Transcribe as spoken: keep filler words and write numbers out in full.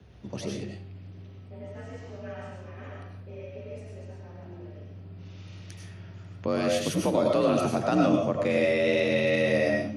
Imposible. Pues, pues un poco de todo nos está faltando, porque